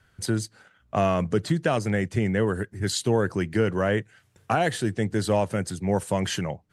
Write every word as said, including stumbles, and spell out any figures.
Um, but two thousand eighteen, they were historically good, right? I actually think this offense is more functional.